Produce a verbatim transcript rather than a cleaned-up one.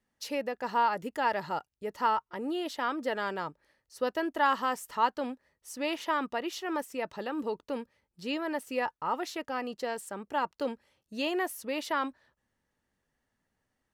छेदकः अधिकारः, यथा अन्येषां जनानां, स्वतन्त्राः स्थातुं, स्वेषां परिश्रमस्य फलं भोक्तुं, जीवनस्य आवश्यकानि च सम्प्राप्तुं, येन स्वेषां